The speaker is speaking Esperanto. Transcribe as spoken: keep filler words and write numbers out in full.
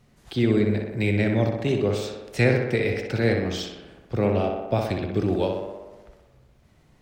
Kiuin niin ne mortigos certe extremos pro la pafil bruo.